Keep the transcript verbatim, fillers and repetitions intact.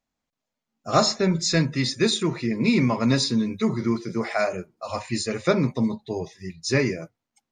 Ɣas tamettant-is d asuki i yimeɣnasen n tugdut d uḥareb ɣef yizerfan n tmeṭṭut di Lezzayer.